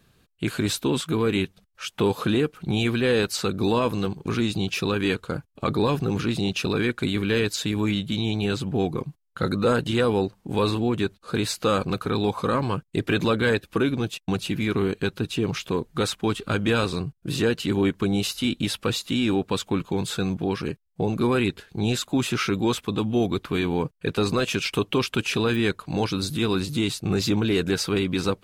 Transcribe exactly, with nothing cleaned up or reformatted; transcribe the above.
И Христос говорит, что хлеб не является главным в жизни человека, а главным в жизни человека является его единение с Богом. Когда дьявол возводит Христа на крыло храма и предлагает прыгнуть, мотивируя это тем, что Господь обязан взять его и понести, и спасти его, поскольку он Сын Божий, он говорит: «Не искусишь и Господа Бога твоего». Это значит, что то, что человек может сделать здесь, на земле, для своей безопасности,